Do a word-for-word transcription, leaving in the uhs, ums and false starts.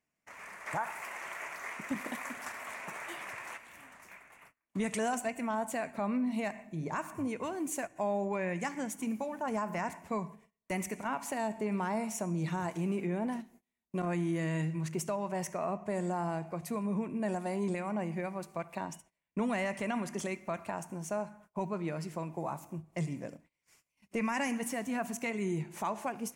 Tak. Vi har glædet os rigtig meget til at komme her i aften i Odense, og jeg hedder Stine Bolter, og jeg er vært på Danske Drabsager. Det er mig, som I har inde i ørerne, når I øh, måske står og vasker op, eller går tur med hunden, eller hvad I laver, når I hører vores podcast. Nogle af jer kender måske slet ikke podcasten, og så håber vi også, I får en god aften alligevel. Det er mig, der inviterer de her forskellige fagfolk i